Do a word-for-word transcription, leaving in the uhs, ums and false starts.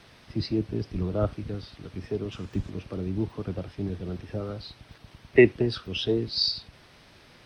diecisiete, estilográficas, lapiceros, artículos para dibujo, reparaciones garantizadas, Pepes, Josés,